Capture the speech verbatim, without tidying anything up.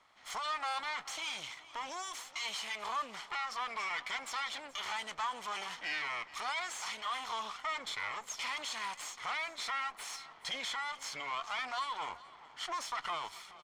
Vollname T. Beruf? Ich häng rum. Besondere Kennzeichen? Reine Baumwolle. Ihr Preis? Ein Euro. Kein Scherz? Kein Scherz. Kein Scherz. T-Shirts nur ein Euro. Schlussverkauf.